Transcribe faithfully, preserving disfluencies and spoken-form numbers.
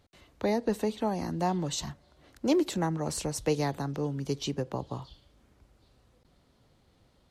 باید به فکر آیندم باشم. نمیتونم راست راست بگردم به امید جیب بابا.